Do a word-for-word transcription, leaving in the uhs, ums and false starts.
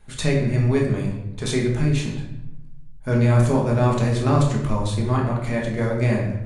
have taken him with me to see the patient, only I thought that after his last repulse he might not care to go again.